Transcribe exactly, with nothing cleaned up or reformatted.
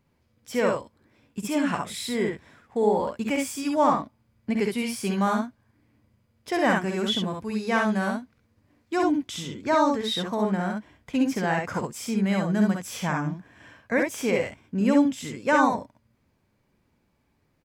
就一件好事或一个希望那个句型吗？这两个有什么不一样呢？用只要的时候呢，听起来口气没有那么强，而且你用只要